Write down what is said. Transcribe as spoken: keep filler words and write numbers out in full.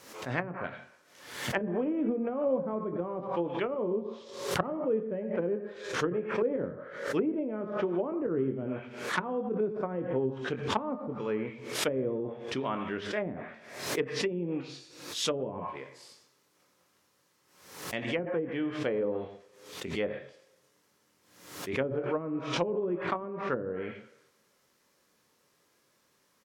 to happen. And we who know how the gospel goes probably think that it's pretty clear, leading us to wonder even how the disciples could possibly fail to understand. It seems so obvious. And yet they do fail to get it, because it runs totally contrary